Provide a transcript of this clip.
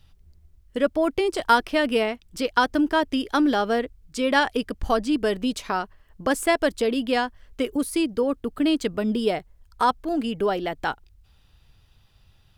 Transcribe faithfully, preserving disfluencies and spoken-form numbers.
रिपोर्टें च आखेआ गेआ ऐ जे आतमघाती हमलावर, जेह्‌ड़ा इक फौजी वर्दी च हा, बस्सै पर चढ़ी गेआ ते उस्सी दो टुकड़ें च बंडियै आपूं गी डुआई लैता।